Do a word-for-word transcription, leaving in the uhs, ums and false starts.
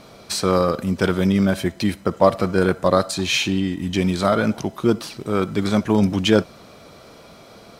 să intervenim efectiv pe partea de reparație și igienizare, întrucât, de exemplu, în buget